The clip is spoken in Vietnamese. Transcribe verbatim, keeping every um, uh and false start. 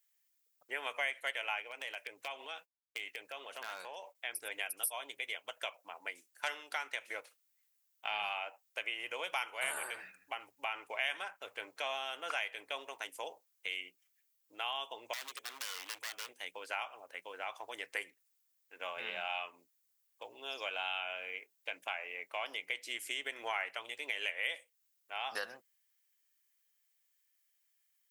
Nhưng mà quay quay trở lại cái vấn đề là trường công á, thì trường công ở trong thành phố em thừa nhận nó có những cái điểm bất cập mà mình không can thiệp được. À, ừ. Tại vì đối với bàn của em ở trường, bàn bàn của em á ở trường co nó dạy trường công trong thành phố thì nó cũng có những cái vấn đề liên quan đến thầy cô giáo, là thầy cô giáo không có nhiệt tình, rồi ừ. uh, cũng gọi là cần phải có những cái chi phí bên ngoài trong những cái ngày lễ đó. Đến